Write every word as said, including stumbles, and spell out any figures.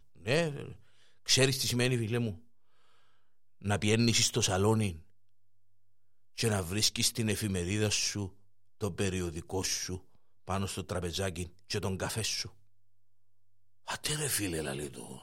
Ναι, ξέρεις τι σημαίνει, φίλε μου, να πιένεις στο σαλόνι και να βρίσκεις την εφημερίδα σου, το περιοδικό σου πάνω στο τραπεζάκι και τον καφέ σου. Άτε ρε φίλε, λαλεί του,